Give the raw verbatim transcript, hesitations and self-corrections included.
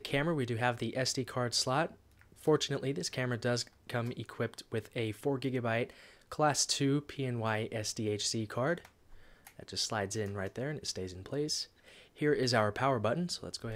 Camera, we do have the S D card slot. Fortunately, this camera does come equipped with a four gigabyte class two P N Y S D H C card. That just slides in right there and it stays in place. Here is our power button, so let's go ahead